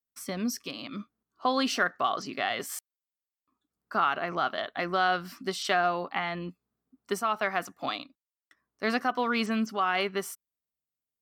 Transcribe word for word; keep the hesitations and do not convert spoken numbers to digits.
Sims game. Holy shirt balls, you guys. God, I love it. I love this show, and this author has a point. There's a couple reasons why this